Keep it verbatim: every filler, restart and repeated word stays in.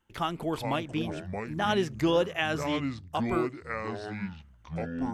Concourse, Concourse might be might not be as good as the as upper. Good as the upper